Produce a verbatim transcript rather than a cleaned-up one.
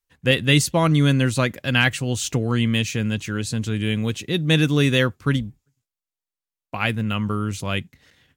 They they spawn you in. There's like an actual story mission that you're essentially doing, which admittedly they're pretty by the numbers. Like